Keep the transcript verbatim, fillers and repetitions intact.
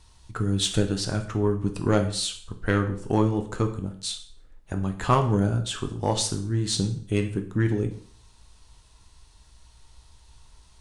The crows fed us afterward with rice prepared with oil of coconuts, and my comrades who had lost their reason ate of it greedily.